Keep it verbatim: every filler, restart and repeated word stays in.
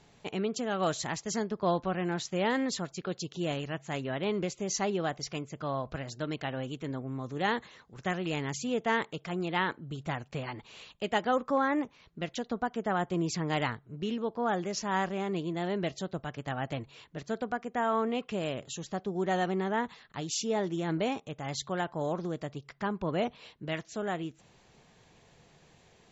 Hementxe gagoz, Aste Santuko oporren ostean, Zortziko txikia irratsaioaren beste saio bat eskaintzeko prest domekaro egiten dugun modura, urtarrilean hasi eta ekainera bitartean. Eta gaurkoan, bertso topaketa baten izan gara, Bilboko Alde Zaharrean egindaben bertso topaketa baten. Bertso topaketa honek e, sustatu gura dabena da, aisialdian be, eta eskolako orduetatik kanpo be, bertsolaritz